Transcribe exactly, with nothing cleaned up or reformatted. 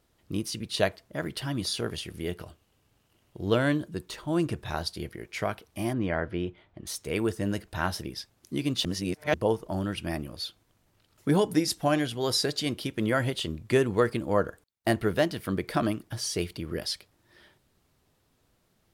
needs to be checked every time you service your vehicle. Learn the towing capacity of your truck and the R V and stay within the capacities. You can check both owners' manuals. We hope these pointers will assist you in keeping your hitch in good working order and prevent it from becoming a safety risk.